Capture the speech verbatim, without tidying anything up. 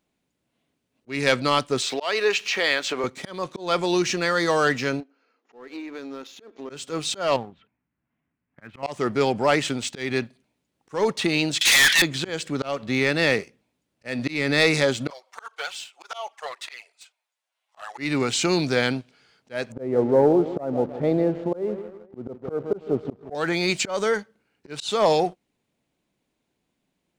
We have not the slightest chance of a chemical evolutionary origin for even the simplest of cells. As author Bill Bryson stated, proteins can't exist without D N A, and D N A has no purpose without proteins. Are we to assume then that they arose simultaneously with the purpose of supporting each other? If so,